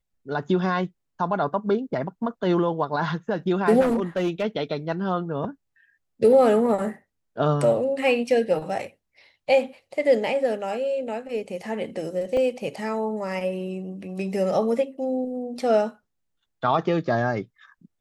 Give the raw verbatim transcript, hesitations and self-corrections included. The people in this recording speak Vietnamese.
là chiêu hai, xong bắt đầu tốc biến chạy mất mất tiêu luôn, hoặc là là chiêu hai Đúng xong rồi, ulti cái chạy càng nhanh hơn nữa. đúng rồi, đúng rồi. Ờ. Tớ cũng hay chơi kiểu vậy. Ê, thế từ nãy giờ nói nói về thể thao điện tử rồi, thế thể thao ngoài bình bình thường ông có thích chơi không? Có chứ trời ơi,